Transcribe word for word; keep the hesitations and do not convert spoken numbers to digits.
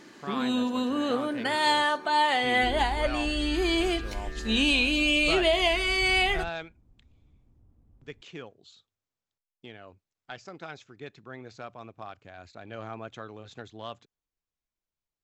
um, the kills, you know, I sometimes forget to bring this up on the podcast. I know how much our listeners loved